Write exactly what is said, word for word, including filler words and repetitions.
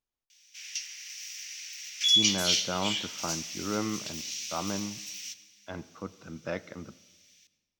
He knelt down to find Urim and Thummim and put them back in the